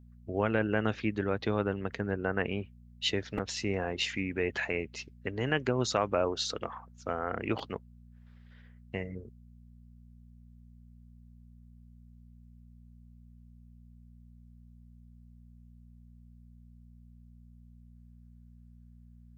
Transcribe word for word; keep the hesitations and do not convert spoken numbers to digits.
ولا اللي انا فيه دلوقتي هو ده المكان اللي انا ايه شايف نفسي عايش فيه بقية حياتي، لان هنا الجو صعب اوي الصراحة فيخنق يعني.